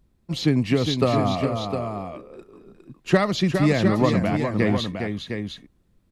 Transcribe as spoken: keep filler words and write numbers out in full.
Thompson just, uh, just uh, Travis Etienne, the running back,